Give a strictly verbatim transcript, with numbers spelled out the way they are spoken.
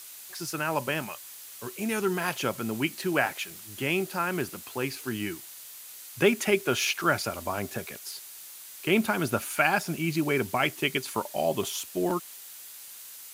Texas and Alabama, or any other matchup in the week two action, Game Time is the place for you. They take the stress out of buying tickets. Game Time is the fast and easy way to buy tickets for all the sport,